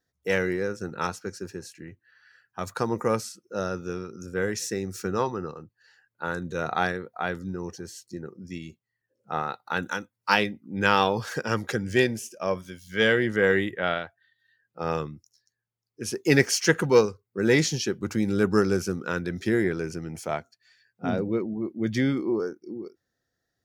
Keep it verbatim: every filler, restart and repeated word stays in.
areas and aspects of history have come across uh, the the very same phenomenon, and uh, I I've noticed, you know, the uh, and and I now am convinced of the very very uh, um, it's an inextricable relationship between liberalism and imperialism. In fact, mm. uh, w- w- would you? W-